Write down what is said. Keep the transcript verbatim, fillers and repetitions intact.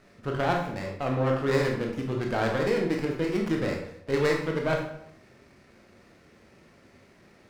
procrastinate are more creative than people who dive right in because they incubate. They wait for the best